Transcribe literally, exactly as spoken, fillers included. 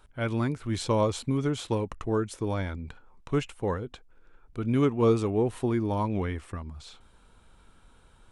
At length we saw a smoother slope towards the land, pushed for it, but knew it was a woefully long way from us.